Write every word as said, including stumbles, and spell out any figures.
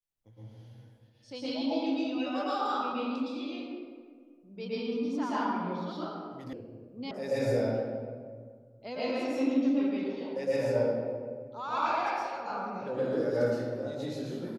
Seninkini bilmiyorum ama benimki benimkini sen biliyorsun. Ne? Ezel. Evet, seninki ne peki? Ezel. Aa, gerçekten mi? Evet, gerçekten. Niçin şaşırdın?